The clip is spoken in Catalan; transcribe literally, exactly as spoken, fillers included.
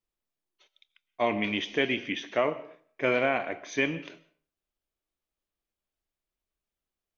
El Ministeri Fiscal quedarà exempt